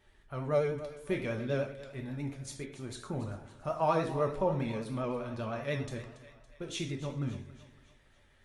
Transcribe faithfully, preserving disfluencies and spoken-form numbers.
A robed figure lurked in an inconspicuous corner. Her eyes were upon me as Moa and I entered, but she did not move.